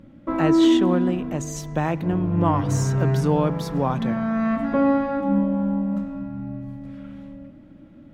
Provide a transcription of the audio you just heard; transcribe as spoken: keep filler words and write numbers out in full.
as surely as sphagnum moss absorbs water.